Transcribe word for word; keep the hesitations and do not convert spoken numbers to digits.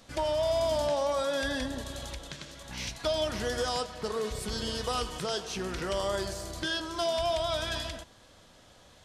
Мой, что живет трусливо за чужой спиной.